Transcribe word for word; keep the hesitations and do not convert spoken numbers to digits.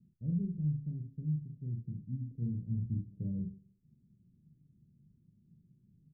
Albert Einstein's famous equation E equals mc squared.